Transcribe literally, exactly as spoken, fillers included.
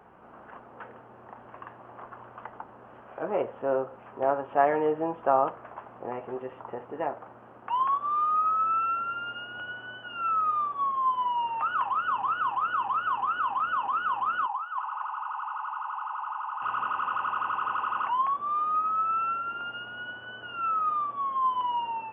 Okay, so now the siren is installed, and I can just test it out.